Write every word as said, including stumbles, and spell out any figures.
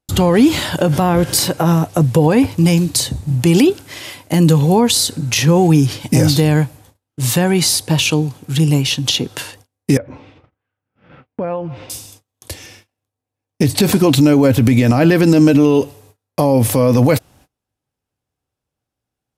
Story about uh, a boy named Billy and the horse Joey and yes. their very special relationship. Yeah. Well, it's difficult to know where to begin. I live in the middle of uh, the west.